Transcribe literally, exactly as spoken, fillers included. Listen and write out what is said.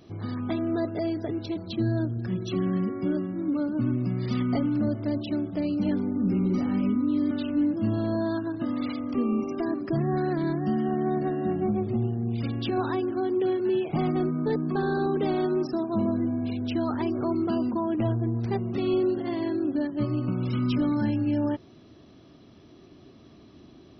Ánh mắt ấy vẫn chất chứa cả trời ước mơ. Em mơ ta trong tay nhắc mình lại như chưa từng xa cách. Cho anh hôn đôi mi em ướt bao đêm rồi, cho anh ôm bao cô đơn thắt tim em gầy, cho anh yêu em.